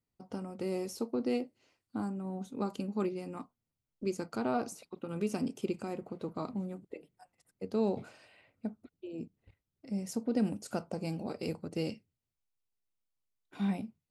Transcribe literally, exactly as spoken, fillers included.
ったので、そこであのワーキングホリデーのビザから仕事のビザに切り替えることが運よくできたんですけど、やっぱり、えーそこでも使った言語は英語で、はい。